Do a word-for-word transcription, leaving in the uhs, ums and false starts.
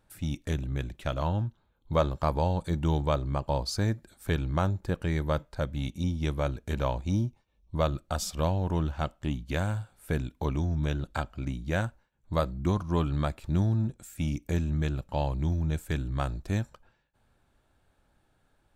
فی علم الکلام و القواعد و المقاصد فی المنطق و الطبیعی و الالهی و الاسرار الحقیه فی العلوم العقلیه و الدر المکنون فی علم القانون فی المنطق